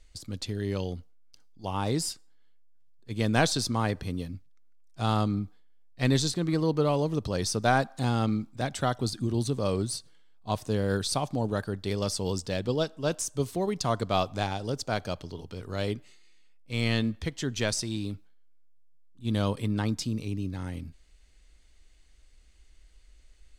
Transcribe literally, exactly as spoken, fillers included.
material lies. Again, that's just my opinion. Um, and it's just going to be a little bit all over the place. So that um, that track was Oodles of O's off their sophomore record, De La Soul is Dead. But let, let's, before we talk about that, let's back up a little bit, right? And picture Jesse, you know, in nineteen eighty-nine.